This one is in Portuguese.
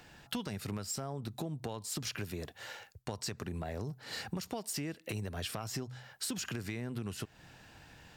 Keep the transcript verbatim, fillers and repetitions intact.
toda a informação de como pode subscrever. Pode ser por e-mail, mas pode ser, ainda mais fácil, subscrevendo no seu